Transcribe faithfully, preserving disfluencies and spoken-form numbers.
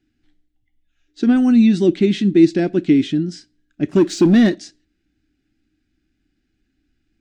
So I might want to use location-based applications. I click Submit.